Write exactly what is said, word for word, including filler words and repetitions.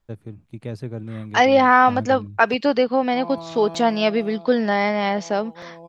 या फिर कि कैसे करनी है अरे एंगेजमेंट, हाँ, कहाँ मतलब करनी है? अभी तो देखो मैंने कुछ सोचा नहीं है, अभी बिल्कुल नया नया है सब।